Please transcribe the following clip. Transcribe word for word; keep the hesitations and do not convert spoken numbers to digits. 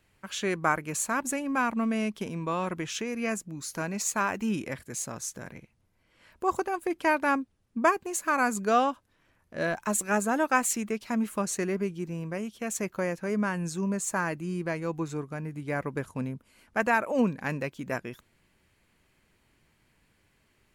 بخش برگ سبز این برنامه که این بار به شعری از بوستان سعدی اختصاص داره. با خودم فکر کردم بد نیست هر از گاه از غزل و قصیده کمی فاصله بگیریم و یکی از حکایت‌های منظوم سعدی و یا بزرگان دیگر رو بخونیم و در اون اندکی دقیق